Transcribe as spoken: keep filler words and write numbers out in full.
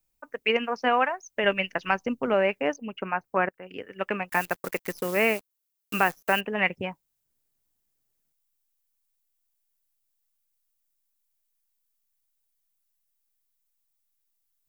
te piden doce horas, pero mientras más tiempo lo dejes, mucho más fuerte. Y es lo que me encanta porque te sube bastante la energía.